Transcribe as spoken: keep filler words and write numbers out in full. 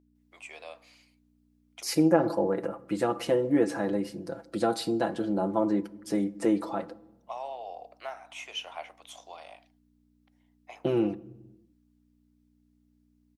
你觉得？清淡口味的，比较偏粤菜类型的，比较清淡，就是南方这一这一这一块的。哦，那确实还是不错哎。哎，嗯，